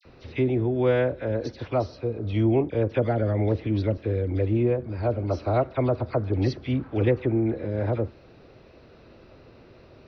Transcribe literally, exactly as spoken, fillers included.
الثاني هو استخلاص ديون تابعنا مع ممثلي وزارة المالية بهذا المسار. تم تقدم نسبي ولكن هذا